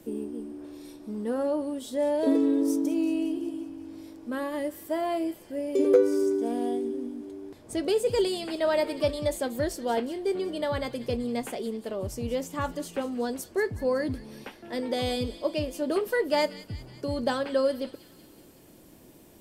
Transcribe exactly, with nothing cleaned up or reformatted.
In oceans deep, my faith will stand. So basically, yung ginawa natin kanina sa verse one, yun din yung ginawa natin kanina sa intro. So you just have to strum once per chord. And then, okay, so don't forget to download the